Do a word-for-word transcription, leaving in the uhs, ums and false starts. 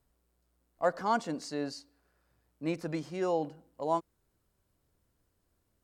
Our consciences need to be healed along